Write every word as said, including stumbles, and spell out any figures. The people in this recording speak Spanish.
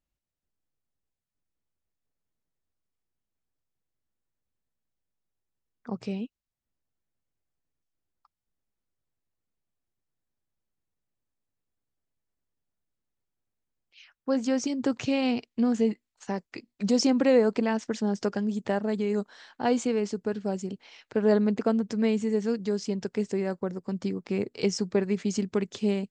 Ok, pues yo siento que, no sé, o sea, que yo siempre veo que las personas tocan guitarra y yo digo, ay, se ve súper fácil, pero realmente cuando tú me dices eso, yo siento que estoy de acuerdo contigo, que es súper difícil porque